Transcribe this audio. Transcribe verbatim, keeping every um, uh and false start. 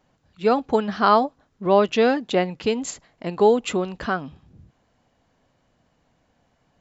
Yong Pung How Roger Jenkins and Goh Choon Kang